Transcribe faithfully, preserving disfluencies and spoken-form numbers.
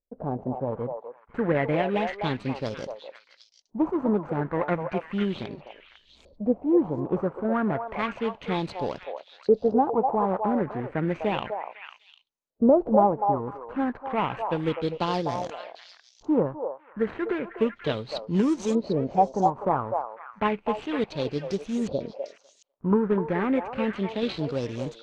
concentrated to where they are less concentrated. This is an example of diffusion. Diffusion is a form of passive transport. It does not require energy from the cell. Most molecules can't cross the lipid bilayer. Here, the sugar fructose moves into intestinal cells by facilitated diffusion, moving down its concentration gradient